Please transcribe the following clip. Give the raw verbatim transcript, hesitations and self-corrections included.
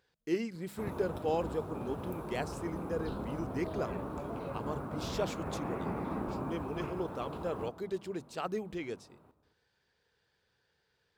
এই রিফিলটার পর যখন নতুন গ্যাস সিলিন্ডারের বিল দেখলাম, আমার বিশ্বাস হচ্ছিল না। শুনে মনে হলো দামটা রকেটে চড়ে চাঁদে উঠে গেছে।